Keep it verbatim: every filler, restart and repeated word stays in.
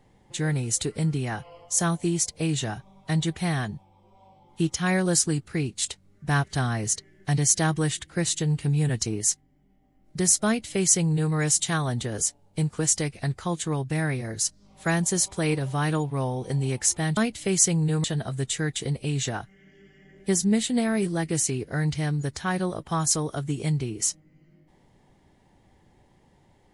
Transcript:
journeys to India, Southeast Asia, and Japan. He tirelessly preached, baptized, and established Christian communities. Despite facing numerous challenges, linguistic and cultural barriers, Francis played a vital role in the expansion of the Church in Asia. His missionary legacy earned him the title Apostle of the Indies.